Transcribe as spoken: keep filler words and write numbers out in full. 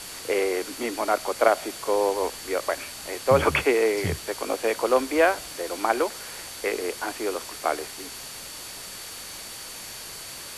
eh, mismo narcotráfico, bueno, eh, todo lo que sí. se conoce de Colombia, de lo malo, eh, han sido los culpables. ¿sí?